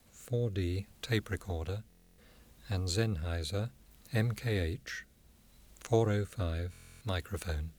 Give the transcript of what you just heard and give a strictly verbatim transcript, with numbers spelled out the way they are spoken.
four D tape recorder and Sennheiser M K H four oh five microphone.